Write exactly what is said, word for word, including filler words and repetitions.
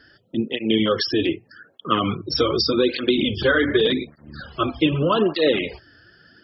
in, in New York City. Um, so, so they can be very big. Um, in one day,